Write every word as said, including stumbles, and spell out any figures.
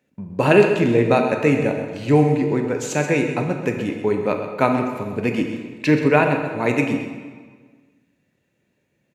ꯚꯥꯔꯠꯀꯤ ꯂꯩꯕꯥꯛ ꯑꯇꯩꯗ ꯌꯣꯡꯒꯤ ꯑꯣꯏꯕ ꯁꯥꯒꯩ ꯑꯃꯠꯇꯒꯤ ꯑꯣꯏꯕ ꯀꯥꯡꯂꯨꯞ ꯐꯪꯕꯗꯒꯤ ꯇ꯭ꯔꯤꯄꯨꯔꯥꯅ ꯈ꯭ꯋꯥꯏꯗꯒꯤ